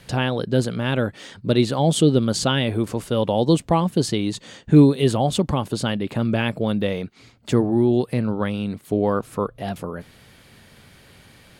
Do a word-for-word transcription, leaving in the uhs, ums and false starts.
tile, it doesn't matter. But he's also the Messiah who fulfilled all those prophecies, who is also prophesied to come back one day to rule and reign for forever.